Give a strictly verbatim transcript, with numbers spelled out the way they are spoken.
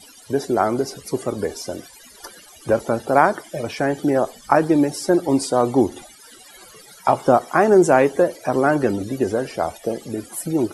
des Landes zu verbessern. Der Vertrag erscheint mir angemessen und sehr gut. Auf der einen Seite erlangen die Gesellschaften Beziehung